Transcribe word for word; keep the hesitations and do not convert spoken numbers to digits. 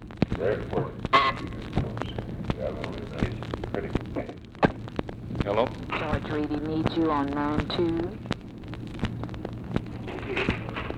Very important. Critical case. Hello? George Reedy needs you on line two.